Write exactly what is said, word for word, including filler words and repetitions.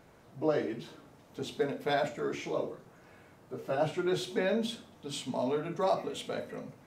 blades to spin it faster or slower. The faster this spins, the smaller the droplet spectrum.